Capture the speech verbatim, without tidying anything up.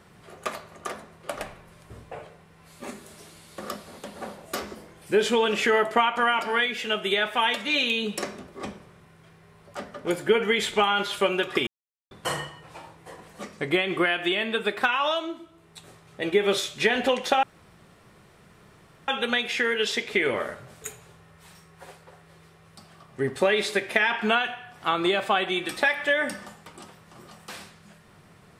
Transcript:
This will ensure proper operation of the F I D with good response from the P. Again, grab the end of the column and give a gentle tug to make sure it is secure. Replace the cap nut on the F I D detector.